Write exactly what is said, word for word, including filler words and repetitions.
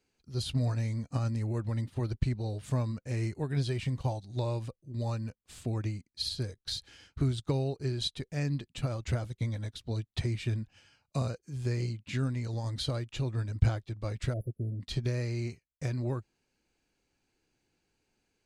this morning on the award-winning For the People from a organization called Love one forty-six, whose goal is to end child trafficking and exploitation. Uh, they journey alongside children impacted by trafficking today and work